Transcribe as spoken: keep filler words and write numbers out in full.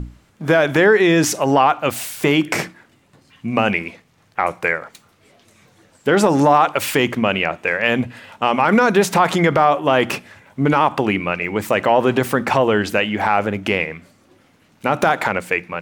that there is a lot of fake money out there. There's a lot of fake money out there. And um, I'm not just talking about like Monopoly money with like all the different colors that you have in a game. Not that kind of fake money.